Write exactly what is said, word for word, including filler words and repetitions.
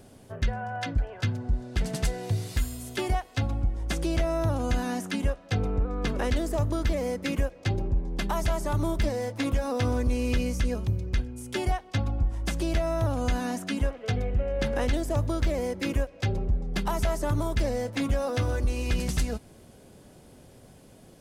Skidoo, skidoo, skidoo. Manu sobu ke pido, asa samu ke pido nisio. Skidoo, skidoo, skidoo. Manu sobu ke pido, asa samu ke pido nisio.